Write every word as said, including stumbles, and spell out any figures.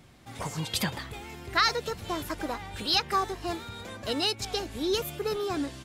ここに来たんだ。カードキャプターさくらクリアカード編 エヌエイチケービーエス プレミアム。